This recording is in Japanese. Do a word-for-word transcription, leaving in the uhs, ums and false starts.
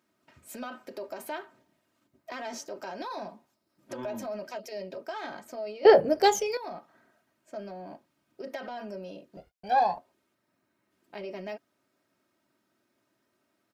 スマップとかさ、嵐とかのとか、うん、そのカトゥーンとかそういう昔のその歌番組のあれがな